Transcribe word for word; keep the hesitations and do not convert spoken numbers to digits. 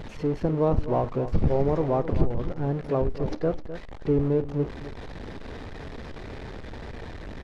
Season was Walker's former Waterford and Gloucester teammate Mick